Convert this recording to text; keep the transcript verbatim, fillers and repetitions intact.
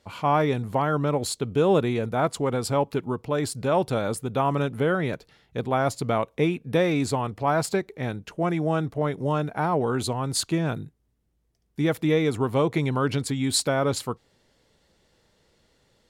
high environmental stability, and that's what has helped it replace Delta as the dominant variant. It lasts about eight days on plastic and twenty-one point one hours on skin. The F D A is revoking emergency use status for